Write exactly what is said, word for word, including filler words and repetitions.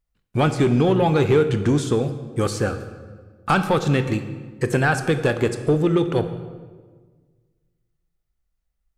once you're no longer here to do so yourself. Unfortunately, it's an aspect that gets overlooked or